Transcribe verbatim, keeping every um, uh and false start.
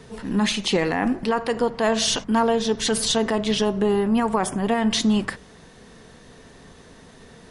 nosicielem. Dlatego też należy przestrzegać, żeby miał własny ręcznik,